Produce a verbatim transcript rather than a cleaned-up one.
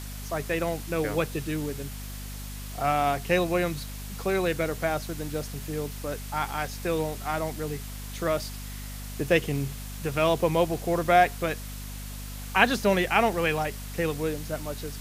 It's like they don't know yeah. what to do with him. Uh, Caleb Williams, clearly a better passer than Justin Fields, but I, I still don't. I don't really trust that they can develop a mobile quarterback. But I just don't. I don't really like Caleb Williams that much as